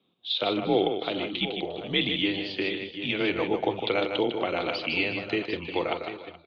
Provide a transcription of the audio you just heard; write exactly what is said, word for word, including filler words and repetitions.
Salvó al equipo melillense y renovó contrato para la siguiente temporada.